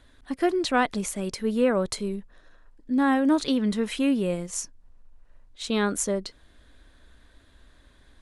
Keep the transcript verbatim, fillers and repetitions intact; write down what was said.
I couldn't rightly say to a year or two. No, not even to a few years, she answered.